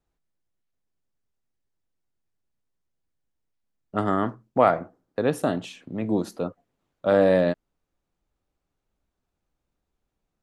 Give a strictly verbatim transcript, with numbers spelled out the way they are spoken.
Aham. Uai, interessante. Me gusta.